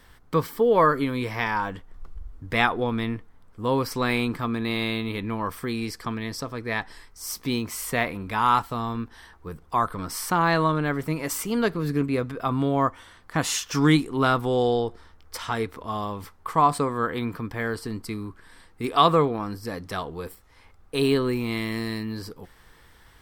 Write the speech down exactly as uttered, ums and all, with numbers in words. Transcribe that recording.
before, you know, you had Batwoman, Lois Lane coming in, you had Nora Freeze coming in, stuff like that, being set in Gotham with Arkham Asylum and everything. It seemed like it was going to be a, a more kind of street level type of crossover in comparison to the other ones that dealt with aliens,